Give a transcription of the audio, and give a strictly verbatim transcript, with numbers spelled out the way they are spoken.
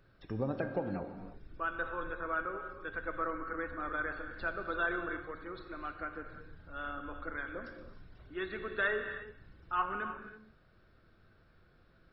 ጽዱ በመጠቆም ነው። ባለፈው እንደተባለው ለተከበረው ምክር ቤት ማብራሪያ ሰጥቻለሁ። በዛሬው ሪፖርት ውስጥ ለማካተት ሞክሬያለሁ። የዚህ ጉዳይ አሁንም